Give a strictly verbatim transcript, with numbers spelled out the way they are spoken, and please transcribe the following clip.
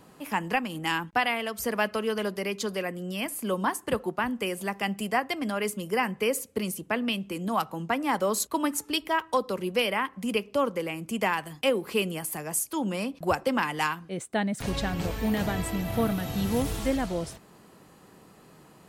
Alejandra Mena. Para el Observatorio de los Derechos de la Niñez, lo más preocupante es la cantidad de menores migrantes, principalmente no acompañados, como explica Otto Rivera, director de la entidad. Eugenia Sagastume, Guatemala. Están escuchando un avance informativo de La Voz.